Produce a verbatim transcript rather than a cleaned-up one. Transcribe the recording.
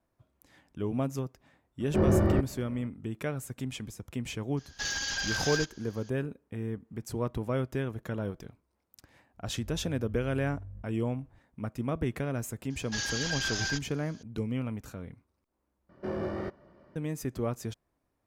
לעומת זאת, יש בעסקים מסוימים, בעיקר עסקים שמספקים שירות, יכולת לבדל אה, בצורה טובה יותר וקלה יותר. השיטה שנדבר עליה היום מתאימה בעיקר לעסקים שהמוצרים או השירותים שלהם דומים למתחרים. דמיין סיטואציה